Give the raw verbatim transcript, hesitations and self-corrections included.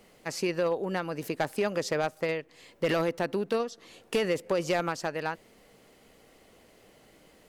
Ha sido una modificación que se va a hacer de los estatutos, que después ya más adelante